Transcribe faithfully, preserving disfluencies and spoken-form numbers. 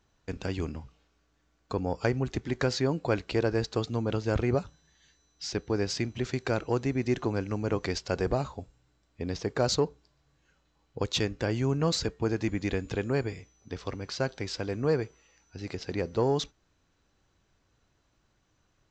treinta y uno. Como hay multiplicación, cualquiera de estos números de arriba se puede simplificar o dividir con el número que está debajo. En este caso, ochenta y uno se puede dividir entre nueve de forma exacta y sale nueve. Así que sería dos